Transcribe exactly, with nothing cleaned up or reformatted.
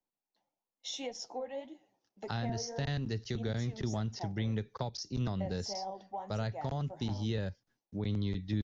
She escorted the I understand that you're going to want to bring the cops in on this, but I can't be here when you do.